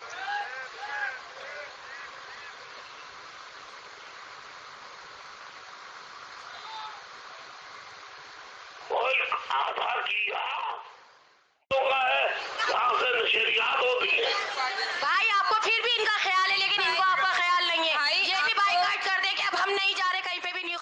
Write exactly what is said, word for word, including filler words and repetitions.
आधार किया तो है यहाँ से नशरियात होती है। भाई आपको फिर भी इनका ख्याल है, लेकिन इनको आपका ख्याल नहीं है। ये भी बाइकाट कर दे कि अब हम नहीं जा रहे कहीं पे भी।